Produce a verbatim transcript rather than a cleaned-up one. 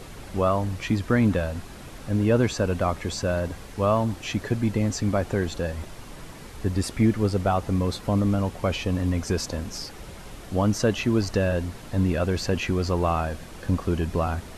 Well, she's brain dead. And the other set of doctors said, well, she could be dancing by Thursday. The dispute was about the most fundamental question in existence. One said she was dead, and the other said she was alive, concluded Black.